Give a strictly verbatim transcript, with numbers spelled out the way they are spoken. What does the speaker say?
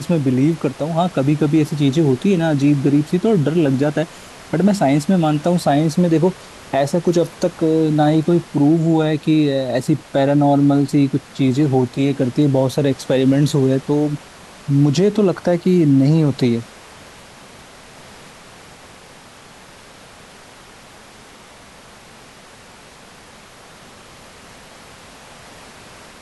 इसमें बिलीव करता हूँ। हाँ, कभी कभी ऐसी चीजें होती है ना अजीब गरीब सी, तो डर लग जाता है। बट मैं साइंस में मानता हूँ, साइंस में देखो ऐसा कुछ अब तक अ, ना ही कोई प्रूव हुआ है कि अ, ऐसी पैरानॉर्मल सी कुछ चीजें होती है करती है। बहुत सारे एक्सपेरिमेंट्स हुए हैं, तो मुझे तो लगता है कि नहीं होती है।